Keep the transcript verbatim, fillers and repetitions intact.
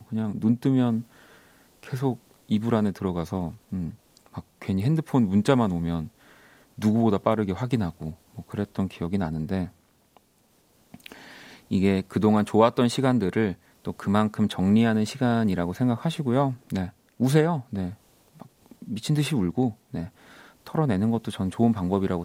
그냥 눈 뜨면 계속 이불 안에 들어가서 음, 막 괜히 핸드폰 문자만 오면 누구보다 빠르게 확인하고 뭐 그랬던 기억이 나는데, 이게 그동안 좋았던 시간들을 또 그만큼 정리하는 시간이라고 생각하시고요. 네, 우세요. 네, 막 미친 듯이 울고 네, 털어내는 것도 전 좋은 방법이라고